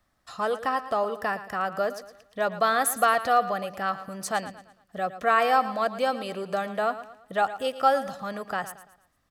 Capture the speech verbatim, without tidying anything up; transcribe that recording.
हल्का तौलका कागज र बाँसबाट बनेका हुन्छन् र प्रायः मध्य मेरुदण्ड र एकल धनुका